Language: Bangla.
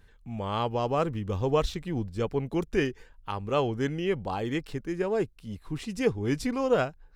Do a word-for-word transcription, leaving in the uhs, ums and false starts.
মা-বাবার বিবাহবার্ষিকী উদযাপন করতে আমরা ওদের নিয়ে বাইরে খেতে যাওয়ায় কি খুশি যে হয়েছিল ওরা!